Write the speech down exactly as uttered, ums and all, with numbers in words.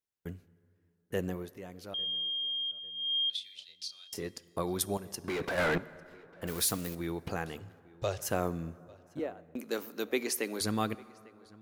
Then there was the anxiety. I always wanted to be a parent, and it was something we were planning. But um, yeah, I think the the biggest thing was, am I going to